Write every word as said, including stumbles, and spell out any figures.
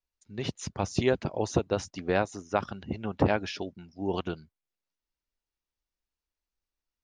Nichts passiert, außer dass diverse Sachen hin- und hergeschoben wurden.